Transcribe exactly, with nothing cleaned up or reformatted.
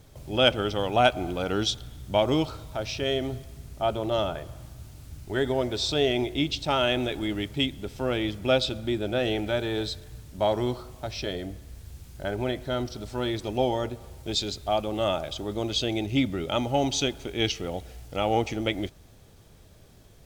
letters, or Latin letters, Baruch Hashem Adonai. We're going to sing each time that we repeat the phrase, blessed be the name, that is Baruch Hashem. And when it comes to the phrase, the Lord, this is Adonai. So we're going to sing in Hebrew. I'm homesick for Israel, and I want you to make me